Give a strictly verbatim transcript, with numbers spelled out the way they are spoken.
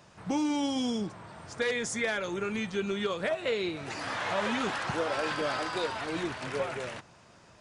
Boo! Stay in Seattle. We don't need you in New York. Hey! How are you? Good. How you doing? I'm good. How are you? I'm good. good.